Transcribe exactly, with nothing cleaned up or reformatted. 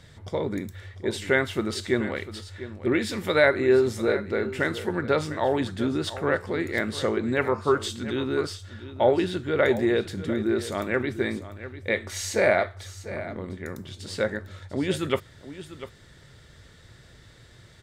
clothing is transfer the skin weights. The reason for that is that the transformer doesn't always do this correctly, and so it never hurts to do this. Always a good idea to do this on everything except, let me hear in just a second, and we use the